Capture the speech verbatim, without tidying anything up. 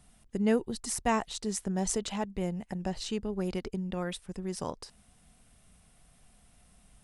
The note was dispatched as the message had been, and Bathsheba waited indoors for the result.